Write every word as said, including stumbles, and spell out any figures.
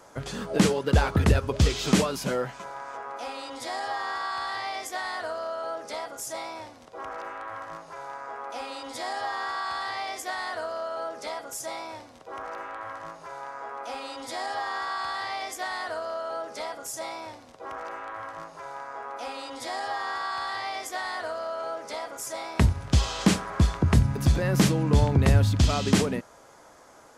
That all that I could ever picture was her. Angel eyes, that old devil sand. Angel eyes, that old devil sand. Angel eyes, that old devil sand. Angel eyes, that old devil sand. It's been so long now, she probably wouldn't